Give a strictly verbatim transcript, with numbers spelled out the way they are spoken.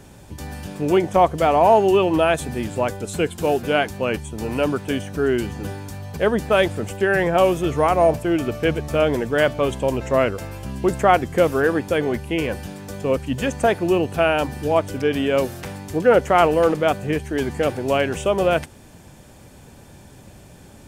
We can talk about all the little niceties like the six bolt jack plates and the number two screws and everything from steering hoses right on through to the pivot tongue and the grab post on the trailer. We've tried to cover everything we can. So if you just take a little time, watch the video. We're going to try to learn about the history of the company later. Some of that